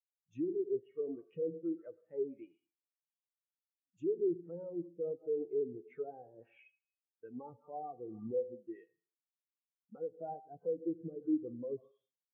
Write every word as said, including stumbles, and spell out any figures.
Jimmy is from the country of Haiti. Jimmy found something in the trash that my father never did. Matter of fact, I think this may be the most